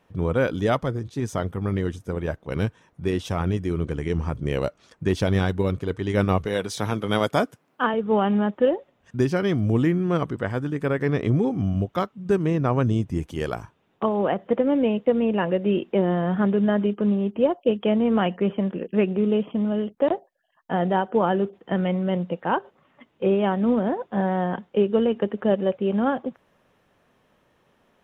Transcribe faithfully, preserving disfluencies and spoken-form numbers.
නුවර ලියාපදිංචි සංක්‍රමණ නියෝජිතවරයක් වන දේශානි දියුණුගලගේ මහත්මියව. දේශානි ආයුබෝවන් කියලා පිළිගන්නවා අපේ වැඩසටහනට නැවතත්. ආයුබෝවන් මත. දේශානි මුලින්ම අපි පැහැදිලි කරගෙන ඉමු මොකක්ද මේ නව නීතිය කියලා. ඔව් ඇත්තටම මේක මේ ළඟදී හඳුන්වා දීපු නීතියක්. ඒ කියන්නේ මයිග්‍රේෂන් රෙගියුලේෂන් වලට දාපු අලුත් ඇමෙන්ඩ්මන්ට් එකක්. ඒ අනුව ඒගොල්ලෝ එකතු කරලා තියෙනවා